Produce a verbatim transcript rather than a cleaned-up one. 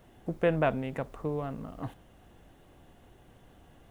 กูเป็นแบบนี้กับเพื่อน